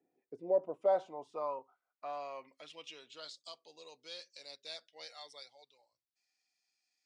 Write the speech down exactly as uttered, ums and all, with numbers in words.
it's more professional. So um, I just want you to dress up a little bit. And at that point, I was like, hold on.